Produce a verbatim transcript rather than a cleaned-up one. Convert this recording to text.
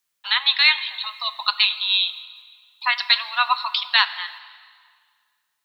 นั่นนี้ก็ยังเห็นทำตัวปกติดีใครจะไปรู้ล่ะว่าเขาคิดแบบนั้น